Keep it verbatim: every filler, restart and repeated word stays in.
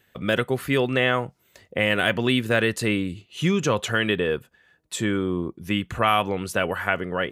medical field now. And I believe that it's a huge alternative to the problems that we're having right